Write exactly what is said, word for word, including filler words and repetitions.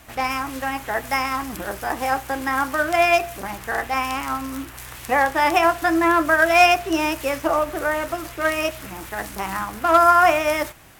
Down, drink her down. Here's a health to number eight. Drink her down. Here's a health to number eight. The Yankees hold the Rebels great. Drink her down, boys.